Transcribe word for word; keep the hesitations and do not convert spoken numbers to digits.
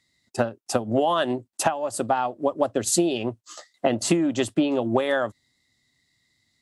to, to one, tell us about what, what they're seeing, and two, just being aware of